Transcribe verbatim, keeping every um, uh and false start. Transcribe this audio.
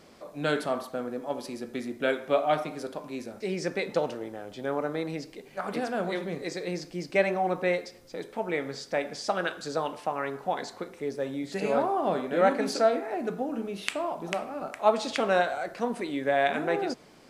No time to spend with him. Obviously, he's a busy bloke, but I think he's a top geezer. He's a bit doddery now. Do you know what I mean? He's. I don't know. What do you mean? It's, he's, he's getting on a bit, so it's probably a mistake. The synapses aren't firing quite as quickly as they used they to. They are. You know. You reckon so? Yeah. The ball to me is sharp. He's like that. I was just trying to comfort you there and yeah. make it.